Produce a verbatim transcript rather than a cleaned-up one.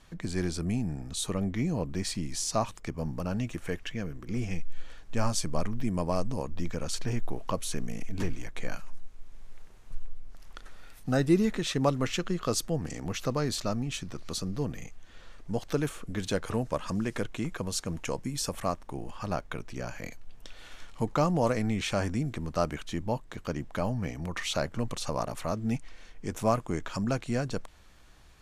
कि ज़ेर ज़मीन सुरंगें और देसी साख्त के बम बनाने की फैक्ट्रियां में मिली हैं, जहां से बारूदी मवाद और दीगर असलहे को कब्जे में ले लिया गया। नाइजीरिया के शिमाल मशरक़ी कस्बों में मुश्तबा इस्लामी शिद्दत पसंदों ने मुख्तलिफ गिरजाघरों पर हमले करके कम अज़ कम चौबीस अफराद को हलाक कर दिया है। हुक्काम और ऐनी शाहिदीन के मुताबिक चिबॉक के करीब गाँव में मोटरसाइकिलों पर सवार अफराद ने इतवार को एक हमला किया, जब